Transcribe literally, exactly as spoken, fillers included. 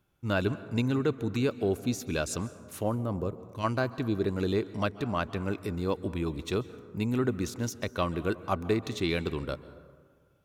ന്നാലും നിങ്ങളുടെ പുതിയ ഓഫീസ് വിലാസം, ഫോൺ നമ്പർ, കോൺടാക്റ്റ് വിവരങ്ങളിലെ മറ്റ് മാറ്റങ്ങൾ എന്നിവ ഉപയോഗിച്ച് നിങ്ങളുടെ ബിസിനസ്സ് അക്കൗണ്ടുകൾ അപ്ഡേറ്റ് ചെയ്യേണ്ടതുണ്ട്.